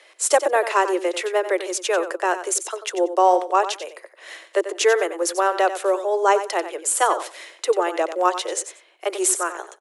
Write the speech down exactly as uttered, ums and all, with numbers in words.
Stepan Arkadyevitch remembered his joke about this punctual bald watchmaker, that the German was wound up for a whole lifetime himself to wind up watches, and he smiled.